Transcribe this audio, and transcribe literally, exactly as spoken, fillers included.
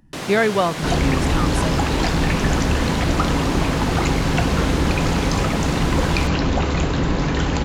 Very welcome, Miss Thompson.